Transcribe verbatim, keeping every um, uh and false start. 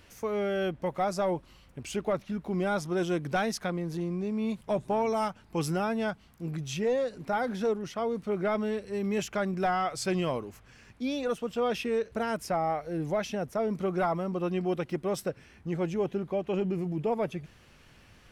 Pokazał przykład kilku miast, bodajże Gdańska między innymi, Opola, Poznania, gdzie także ruszały programy mieszkań dla seniorów. I rozpoczęła się praca właśnie nad całym programem, bo to nie było takie proste, nie chodziło tylko o to, żeby wybudować